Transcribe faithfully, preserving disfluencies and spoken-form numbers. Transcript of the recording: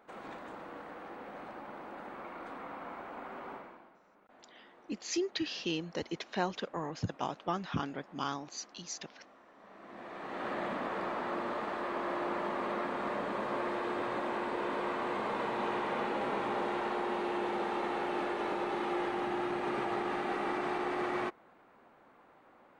It seemed to him that it fell to earth about one hundred miles east of it.